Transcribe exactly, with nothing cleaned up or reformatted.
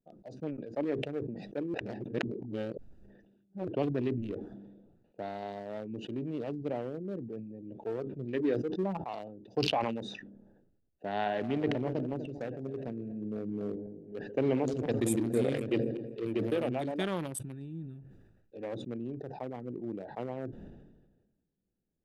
اصلا ايطاليا كانت محتله كانت واخده ليبيا، فموسوليني اصدر اوامر بان القوات من ليبيا تطلع تخش على مصر. فمين اللي كان واخد مصر ساعتها؟ مين اللي كان م- م- محتل مصر؟ كانت انجلترا. العثمانيين. إنجل- انجلترا لا لا لا، انجلترا والعثمانيين. العثمانيين كانت حرب العالميه الاولى. حرب العالميه